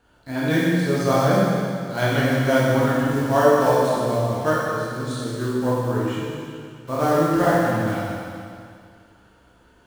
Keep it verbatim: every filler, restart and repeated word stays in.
Andy says aye. I may have had one or two hard thoughts about the heartlessness of your corporation, but I retract them now.